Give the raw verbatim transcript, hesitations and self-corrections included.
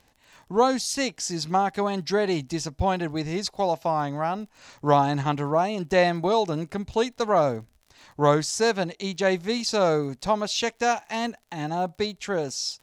Row six is Marco Andretti, disappointed with his qualifying run. Ryan Hunter-Reay and Dan Weldon complete the row. Row seven, E J Viso, Thomas Scheckter and Anna Beatrice.